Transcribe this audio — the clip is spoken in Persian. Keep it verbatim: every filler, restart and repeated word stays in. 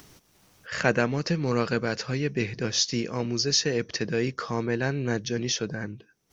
خدمات مراقبتهای بهداشتی آموزش ابتدایی کاملا مجانی شدند.